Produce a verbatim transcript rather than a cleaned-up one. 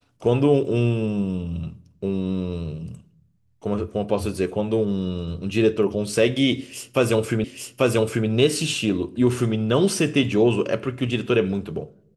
Quando um, um, como, como eu posso dizer, quando um, um diretor consegue fazer um filme, fazer um filme nesse estilo e o filme não ser tedioso, é porque o diretor é muito bom.